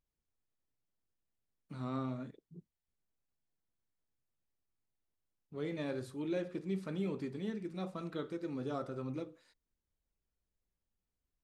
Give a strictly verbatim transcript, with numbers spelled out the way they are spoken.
हाँ वही ना यार, स्कूल लाइफ कितनी फनी होती थी नहीं यार, कितना फन करते थे, मजा आता था मतलब।